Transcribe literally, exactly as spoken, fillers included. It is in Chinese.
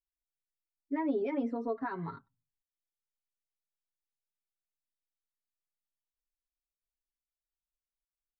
那你那你说说看嘛。